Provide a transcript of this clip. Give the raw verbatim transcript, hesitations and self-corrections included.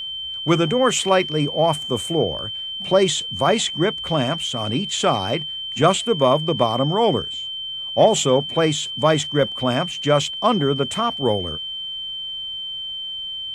With the door slightly off the floor, place vice grip clamps on each side just above the bottom rollers. Also, place vice grip clamps just under the top roller.